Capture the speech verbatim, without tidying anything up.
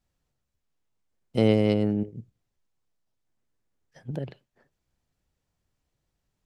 En... Ándale.